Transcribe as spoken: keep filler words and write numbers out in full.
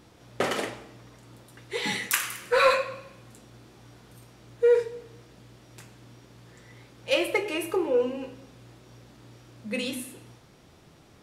Este que es como un gris